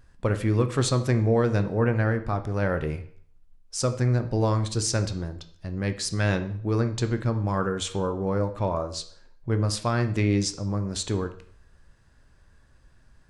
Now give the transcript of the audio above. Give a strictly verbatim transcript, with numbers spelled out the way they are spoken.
But if you look for something more than ordinary popularity, something that belongs to sentiment and makes men willing to become martyrs for a royal cause, we must find these among the Stuart